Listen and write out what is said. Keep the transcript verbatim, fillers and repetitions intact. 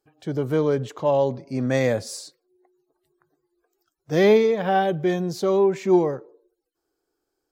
to the village called Emmaus. They had been so sure